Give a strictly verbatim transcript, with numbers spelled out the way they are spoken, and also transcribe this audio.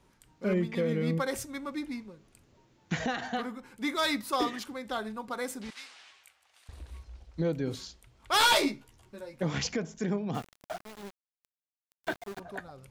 A Ai, minha caramba. Bibi parece mesmo a Bibi, mano. Digam aí, pessoal, nos comentários, não parece a Bibi? Meu Deus. Ai! Peraí, eu acho que eu destruí o mapa. Não perguntou nada.